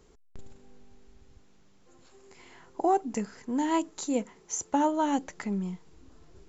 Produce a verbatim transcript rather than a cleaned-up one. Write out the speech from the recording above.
отдых на оке с палатками